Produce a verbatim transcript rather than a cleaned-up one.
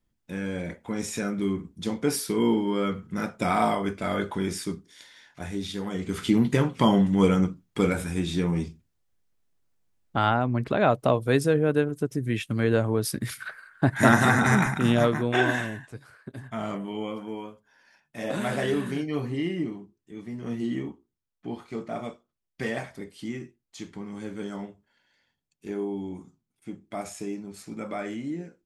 é, conhecendo João Pessoa, Natal e tal, e conheço a região aí, que eu fiquei um tempão morando por essa região aí. Ah, muito legal. Talvez eu já deva ter te visto no meio da rua, assim, em algum momento. Ah, boa, boa. É, mas aí eu vim no Rio, eu vim no Rio porque eu tava perto aqui, tipo no Réveillon. Eu fui, passei no sul da Bahia